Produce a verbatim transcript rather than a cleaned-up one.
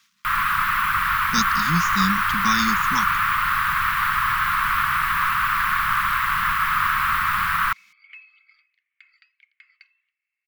but use them to buy your flock.